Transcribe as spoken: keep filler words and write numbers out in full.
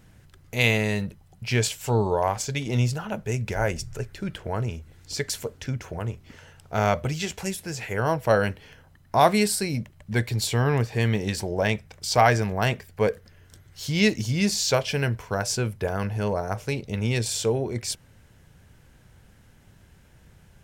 and just ferocity. And he's not a big guy. He's like two twenty, six foot two twenty. Uh, but he just plays with his hair on fire. And obviously the concern with him is length, size and length. But he he is such an impressive downhill athlete, and he is so expensive.